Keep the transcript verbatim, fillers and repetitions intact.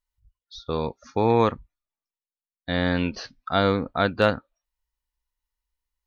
So four, and I I that